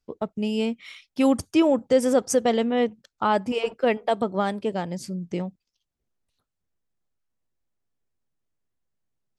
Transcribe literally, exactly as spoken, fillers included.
अपनी ये कि उठती हूँ, उठते से सबसे पहले मैं आधी एक घंटा भगवान के गाने सुनती हूँ।